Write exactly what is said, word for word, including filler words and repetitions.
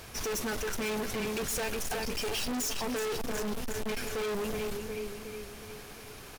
does not contain any exact applications other than free.